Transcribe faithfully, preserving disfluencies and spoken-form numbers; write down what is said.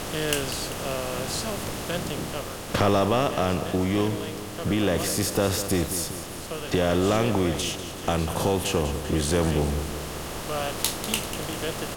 is a self-venting cover. Calabar and Uyo be like sister states. Their language and culture resemble. But heat can be vented